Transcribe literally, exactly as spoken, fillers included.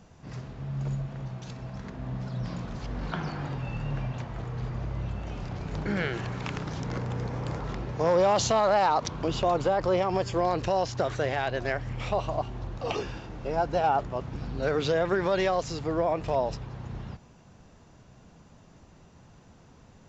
Well, we all saw that. We saw exactly how much Ron Paul stuff they had in there. They had that, but there was everybody else's but Ron Paul's.